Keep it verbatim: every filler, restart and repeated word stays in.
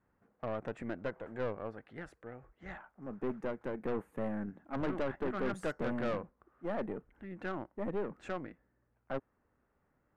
Oh, I thought you meant DuckDuckGo. I was like, yes, bro. Yeah. I'm a big DuckDuckGo fan. I'm like DuckDuckGo. You don't have DuckDuckGo. Yeah, I do. No, you don't. Yeah, I do. Show me. I